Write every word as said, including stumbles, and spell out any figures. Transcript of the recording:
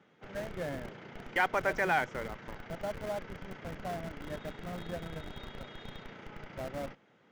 नहीं गए हैं। क्या पता चला है सर आपको? पता चला कि पैसा दिया कितना दिया